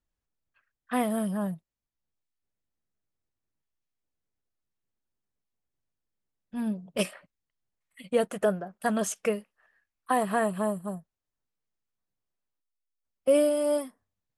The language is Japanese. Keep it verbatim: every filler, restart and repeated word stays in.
はいはいはい。うん。え、やってたんだ。楽しく。はいはいはいはい。ええ